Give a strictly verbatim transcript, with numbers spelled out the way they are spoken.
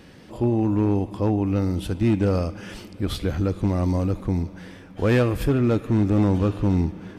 قولوا قولا سديدا يصلح لكم أعمالكم ويغفر لكم ذنوبكم